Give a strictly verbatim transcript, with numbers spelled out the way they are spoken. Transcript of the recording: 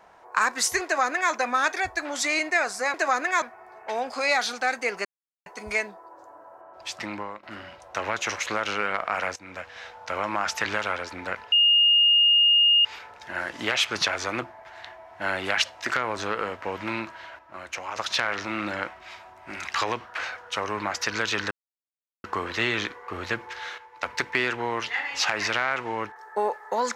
А біздің Тываның алда Мадраттың музейінде өзі. Тываның алда оң көй ажылдары делгеттінген. Біздің бұл Тыва чұрықшылар арасында, Тыва мастерлер арасында яш бір жазанып, яштыға бұның çoğalık çağrılın kılıp çoğru masterler жерде gövde gövdep taptık bir bor, sayzırar bor. O ol